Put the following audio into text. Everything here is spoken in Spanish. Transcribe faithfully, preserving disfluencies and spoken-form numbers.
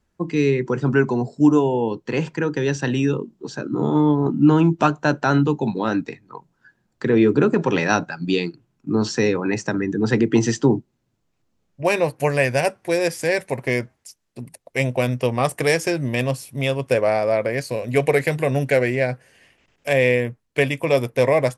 que, por ejemplo, el Conjuro tres creo que había salido, o sea, no, no impacta tanto como antes, ¿no? Creo yo, creo que por la edad también, no sé, honestamente, no sé qué pienses tú. Bueno, por la edad puede ser, porque en cuanto más creces, menos miedo te va a dar eso. Yo, por ejemplo, nunca veía eh, películas de terror